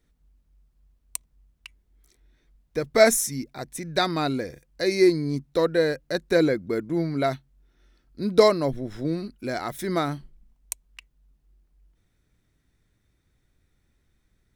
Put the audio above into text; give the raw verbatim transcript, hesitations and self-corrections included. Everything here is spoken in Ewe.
Teƒe si ati dama le eye nyi tɔ ɖe ete le gbe ɖum la, ŋdɔ nɔ ŋuŋum le afi ma.